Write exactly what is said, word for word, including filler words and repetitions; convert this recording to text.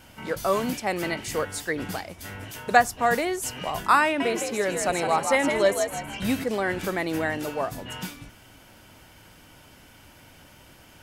your own ten minute short screenplay. The best part is, while I am based here in sunny Los Angeles, you can learn from anywhere in the world.